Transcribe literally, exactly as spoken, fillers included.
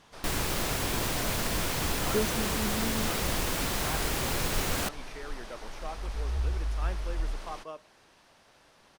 Cherry or double chocolate, or the limited time flavors that pop up.